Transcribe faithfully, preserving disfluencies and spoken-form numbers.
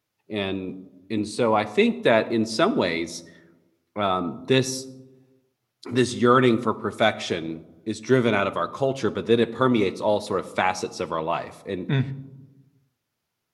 And, and so I think that in some ways, um, this, this yearning for perfection is driven out of our culture, but then it permeates all sort of facets of our life. And mm.